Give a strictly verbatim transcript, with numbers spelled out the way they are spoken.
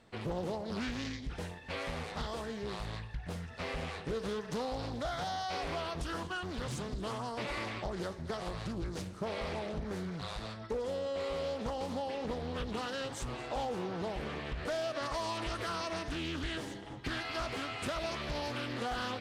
Follow me, how are you? If you don't know what you've been missing now, all you gotta do is call on me. Oh, no more lonely nights all alone. Baby, all you gotta do is pick up your telephone and dial